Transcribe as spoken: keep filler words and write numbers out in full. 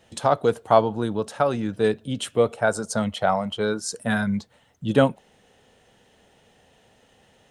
you talk with probably will tell you that each book has its own challenges, and you don't